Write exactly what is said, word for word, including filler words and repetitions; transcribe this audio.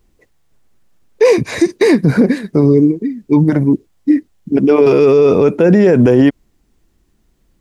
वो फिर मतलब होता नहीं है दही